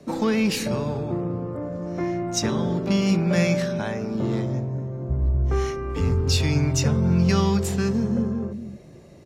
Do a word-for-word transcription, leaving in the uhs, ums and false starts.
回首，脚比眉寒烟，边郡将游子